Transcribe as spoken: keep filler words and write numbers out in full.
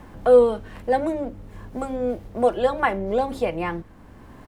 เออแล้วมึงมึงบทเรื่องใหม่มึงเริ่มเขียนยัง